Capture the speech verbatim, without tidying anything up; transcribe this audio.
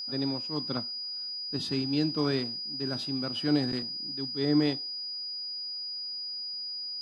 Tenemos otra de seguimiento de, de las inversiones de, de U P M